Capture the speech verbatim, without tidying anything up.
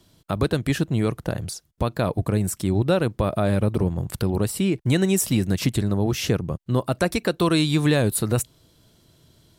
Об этом пишет Нью-Йорк Таймс. Пока украинские удары по аэродромам в тылу России не нанесли значительного ущерба, но атаки, которые являются достаточно